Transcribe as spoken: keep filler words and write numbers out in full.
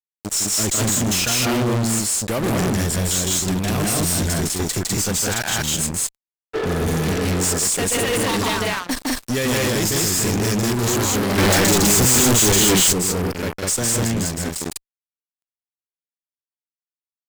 Like some Chinese government has actually denounced the United States for taking such actions. They said they calmed down. Yeah, yeah, yeah. They said that they were like I said,